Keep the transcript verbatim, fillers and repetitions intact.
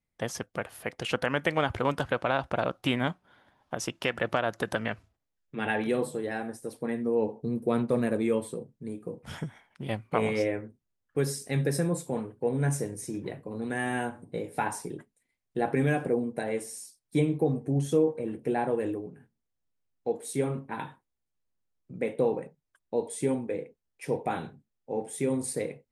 Ese perfecto. Yo también tengo unas preguntas preparadas para ti, ¿no? Así que prepárate también. Maravilloso, ya me estás poniendo un cuanto nervioso, Nico. Bien, vamos. Eh, pues empecemos con, con una sencilla, con una eh, fácil. La primera pregunta es, ¿quién compuso El Claro de Luna? Opción A, Beethoven. Opción B, Chopin. Opción C,